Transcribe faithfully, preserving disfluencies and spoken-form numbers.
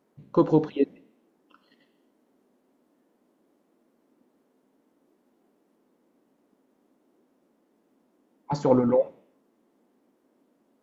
Copropriété. Ah, sur le long.